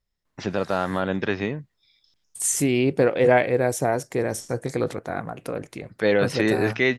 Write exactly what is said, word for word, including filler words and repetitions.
Se trataban mal entre sí, Sí, pero era, era Sasuke, era Sasuke que lo trataba mal todo el tiempo. pero Lo sí, es trataba. que